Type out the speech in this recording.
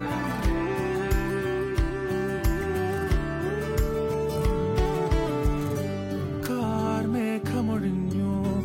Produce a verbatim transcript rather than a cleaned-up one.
കാർമേഘമൊഴിഞ്ഞു